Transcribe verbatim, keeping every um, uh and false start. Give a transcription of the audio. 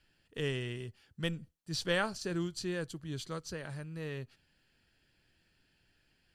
Øh, men desværre ser det ud til, at Tobias Slotsager, han... Øh,